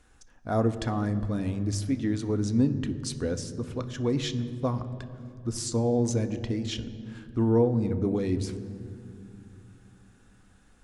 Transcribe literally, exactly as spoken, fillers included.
Out of time playing disfigures what is meant to express the fluctuation of thought, the soul's agitation, the rolling of the waves.